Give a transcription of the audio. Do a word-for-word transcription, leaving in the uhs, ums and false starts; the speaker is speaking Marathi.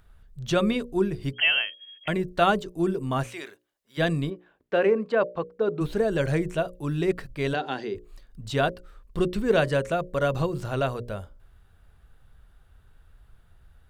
जमी उल हिक्क आणि ताज उल मासीर यांनी तरेनच्या फक्त दुसऱ्या लढाईचा उल्लेख केला आहे, ज्यात पृथ्वीराजाचा पराभव झाला होता.